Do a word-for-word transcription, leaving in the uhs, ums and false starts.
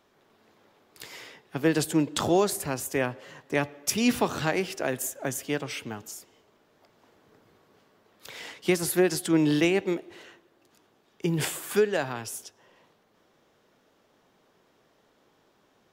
Er will, dass du einen Trost hast, der, der tiefer reicht als, als jeder Schmerz. Jesus will, dass du ein Leben in Fülle hast.